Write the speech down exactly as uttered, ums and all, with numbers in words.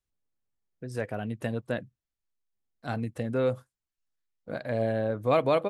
Pois é, cara, a Nintendo tem. A Nintendo. É, bora, bora